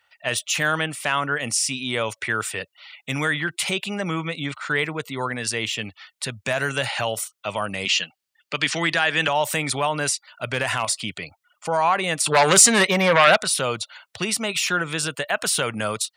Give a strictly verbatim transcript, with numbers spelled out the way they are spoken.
as chairman, founder, and C E O of PeerFit, and where you're taking the movement you've created with the organization to better the health of our nation. But before we dive into all things wellness, a bit of housekeeping. For our audience, while listening to any of our episodes, please make sure to visit the episode notes